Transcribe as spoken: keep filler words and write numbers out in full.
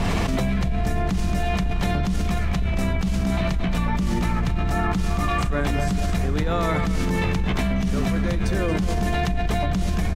Friends, here we are. Show for day two.